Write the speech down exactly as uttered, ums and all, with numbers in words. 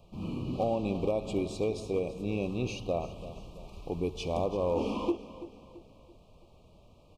on im, braćo i sestre, nije ništa obećavao